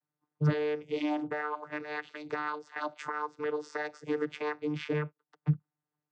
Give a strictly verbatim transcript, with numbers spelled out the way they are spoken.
Then Ian Bell and Ashley Giles helped Trials Middlesex in the championship.